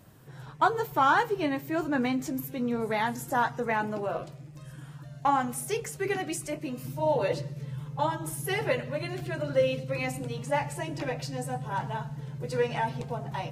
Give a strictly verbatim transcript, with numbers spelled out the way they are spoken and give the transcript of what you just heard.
On the five, you're going to feel the momentum spin you around to start the round the world. On six, we're going to be stepping forward. On seven, we're going to feel the lead bring us in the exact same direction as our partner. We're doing our hip on eight.